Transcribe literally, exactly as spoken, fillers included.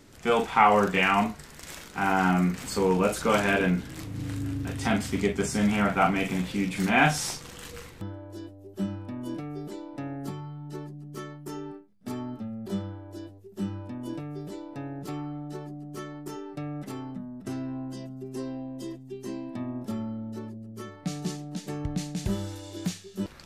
fill power down. Um, so let's go ahead and attempt to get this in here without making a huge mess.